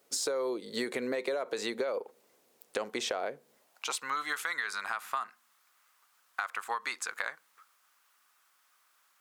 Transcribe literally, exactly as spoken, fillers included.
so you can make it up as you go. Don't be shy. Just move your fingers and have fun. After four beats, okay?